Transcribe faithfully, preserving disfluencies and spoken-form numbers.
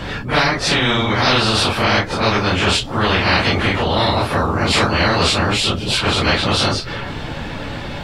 Back to how does this affect, other than just really hacking people off, or certainly our listeners, just because it makes no sense.